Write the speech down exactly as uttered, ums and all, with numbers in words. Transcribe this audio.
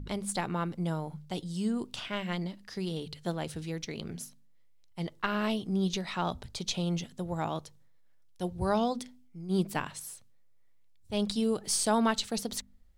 and stepmom know that you can create the life of your dreams. And I need your help to change the world. The world needs us. Thank you so much for subscribing.